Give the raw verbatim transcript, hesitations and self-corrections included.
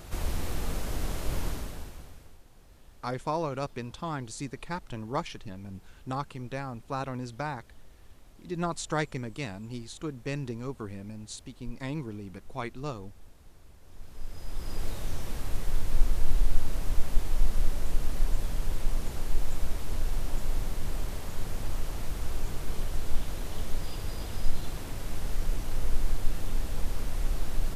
I followed up in time to see the captain rush at him and knock him down flat on his back. He did not strike him again. He stood bending over him and speaking angrily but quite low.